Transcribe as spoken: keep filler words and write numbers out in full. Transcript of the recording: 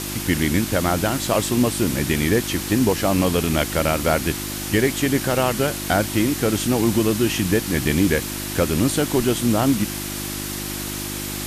birliğinin temelden sarsılması nedeniyle çiftin boşanmalarına karar verdi. Gerekçeli kararda erkeğin karısına uyguladığı şiddet nedeniyle kadınınsa kocasından